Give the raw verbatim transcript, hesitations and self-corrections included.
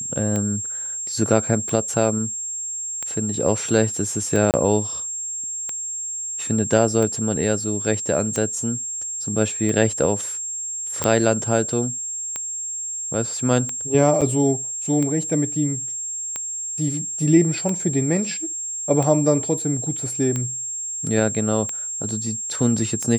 ähm, die so gar keinen Platz haben, finde ich auch schlecht. Es ist ja auch, ich finde, da sollte man eher so Rechte ansetzen. Zum Beispiel Recht auf Freilandhaltung. Weißt du, was ich meine? Ja, also so ein Recht, damit die, die, die leben schon für den Menschen, aber haben dann trotzdem ein gutes Leben. Ja, genau. Also die tun sich jetzt nicht